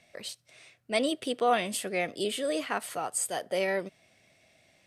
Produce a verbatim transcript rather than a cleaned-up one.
First, many people on Instagram usually have thoughts that they are